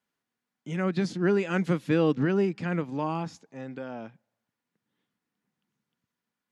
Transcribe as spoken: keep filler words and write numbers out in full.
you know, just really unfulfilled, really kind of lost. And uh,